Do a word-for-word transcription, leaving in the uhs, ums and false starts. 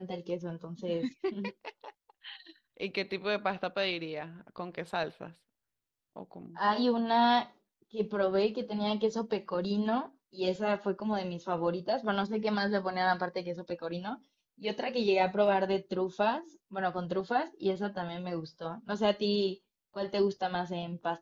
el queso, entonces ¿Y qué tipo de pasta pedirías? ¿Con qué salsas? ¿O con... hay una que probé que tenía queso pecorino y esa fue como de mis favoritas. Bueno, no sé qué más le ponían aparte de queso pecorino. Y otra que llegué a probar de trufas, bueno, con trufas, y esa también me gustó. No sé a ti, ¿cuál te gusta más en pasta?